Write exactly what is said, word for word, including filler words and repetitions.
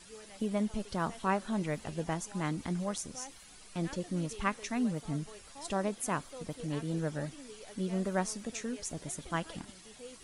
He then picked out five hundred of the best men and horses, and taking his pack train with him, started south to the Canadian River, leaving the rest of the troops at the supply camp.